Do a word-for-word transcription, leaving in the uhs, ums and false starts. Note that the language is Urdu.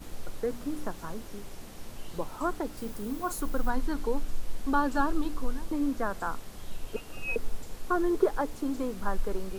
دفتر کی صفائی کی۔ بہت اچھی ٹیم اور سپروائزر کو بازار میں کھونا نہیں چاہتا۔ ہم ان کی اچھی دیکھ بھال کریں گے۔